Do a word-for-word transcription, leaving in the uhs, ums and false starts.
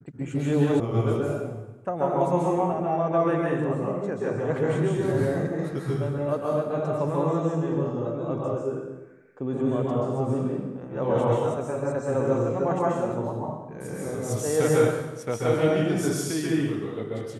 Düşünceye ulaştık. Tamam, o zaman madem öyleyiz o zaman gideceğiz. Kafamı dönüyorum. Atası, kılıcımı atası benim. Yavaş yavaş sefer sefer hazırlığına başlayacağız o zaman. Sefer değil de sesteyi.